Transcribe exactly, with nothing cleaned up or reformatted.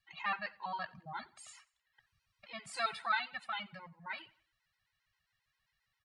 have it all at once. And so trying to find the right